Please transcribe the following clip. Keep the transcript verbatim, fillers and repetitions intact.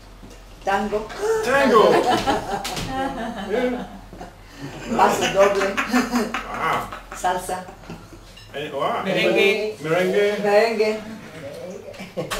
Tango. Tango! Paso doble. Ah. Salsa. Merengue. Merengue. Merengue.